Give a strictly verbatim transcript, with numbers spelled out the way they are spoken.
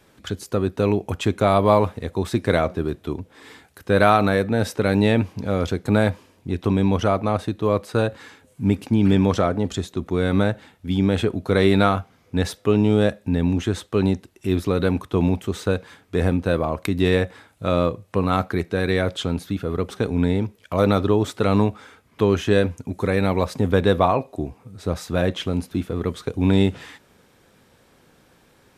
představitelů očekával jakousi kreativitu, která na jedné straně řekne, je to mimořádná situace, my k ní mimořádně přistupujeme, víme, že Ukrajina nesplňuje, nemůže splnit i vzhledem k tomu, co se během té války děje, plná kritéria členství v Evropské unii, ale na druhou stranu to, že Ukrajina vlastně vede válku za své členství v Evropské unii,